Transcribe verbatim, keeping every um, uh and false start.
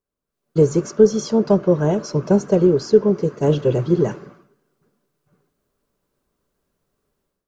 Les expositions temporaires sont installées au second étage de la villa.